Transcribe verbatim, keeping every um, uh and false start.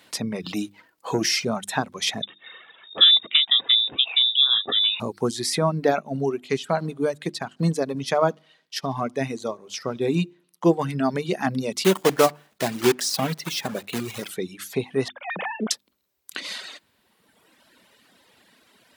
ملی هوشیارتر باشد. اپوزیسیون در امور کشور میگوید که تخمین زده می شود چهارده هزار استرالیایی گواهینامه امنیتی خود را در یک سایت شبکه حرفه‌ای فهرست کردند.